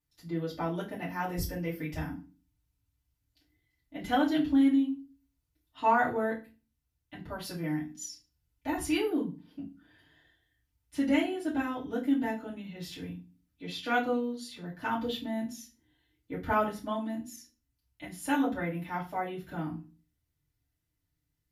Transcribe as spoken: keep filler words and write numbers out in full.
to do is by looking at how they spend their free time. Intelligent planning, hard work, and perseverance. That's you. Today is about looking back on your history, your struggles, your accomplishments, your proudest moments, and celebrating how far you've come.